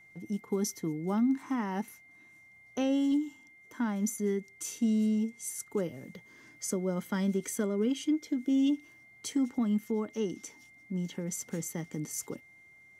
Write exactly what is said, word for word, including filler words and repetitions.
equals to one half a times t squared. So we'll find the acceleration to be two point four eight meters per second squared.